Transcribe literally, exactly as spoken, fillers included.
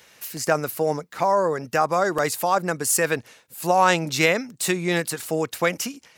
has done the form at Corowa and Dubbo. Race five, number seven, Flying Gem, two units at four twenty.